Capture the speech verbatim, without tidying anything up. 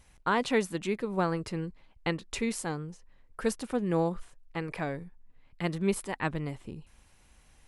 I chose the Duke of Wellington and two sons, Christopher North and Co., and Mister Abernethy.